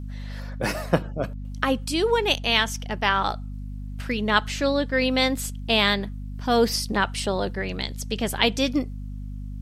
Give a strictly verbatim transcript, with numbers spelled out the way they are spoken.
I do want to ask about prenuptial agreements and postnuptial agreements, because I didn't